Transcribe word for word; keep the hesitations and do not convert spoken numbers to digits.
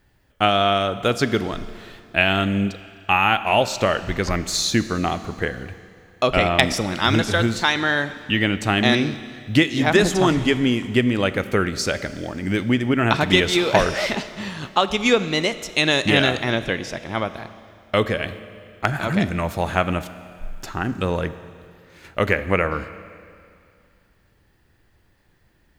Uh, that's a good one. And I, I'll start because I'm super not prepared. Okay, um, excellent. I'm going to start the timer. You're going to time me? Get this one. Give me, give me like a thirty second warning. We we don't have to I'll be as you, harsh. I'll give you a minute and a, yeah. and a and a thirty second. How about that? Okay. I, I okay. don't even know if I'll have enough time to like. Okay, whatever.